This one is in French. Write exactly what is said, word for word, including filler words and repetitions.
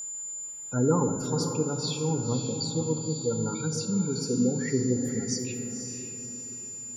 Alors la transpiration vint à se retrouver vers la racine de ses longs cheveux flasques.